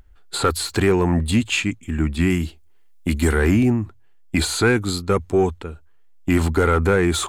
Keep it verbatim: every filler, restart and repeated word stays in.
с отстрелом дичи и людей, и героин, и секс до пота, и в города из